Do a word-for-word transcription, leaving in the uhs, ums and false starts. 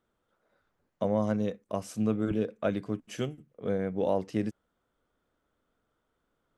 Ama hani aslında böyle Ali Koç'un e, bu altı yedi